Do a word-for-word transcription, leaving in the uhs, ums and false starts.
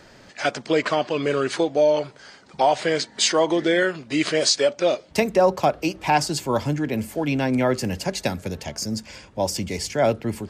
Had to play complementary football. Offense struggled there. Defense stepped up. Tank Dell caught eight passes for one hundred forty-nine yards and a touchdown for the Texans, while C J Stroud threw for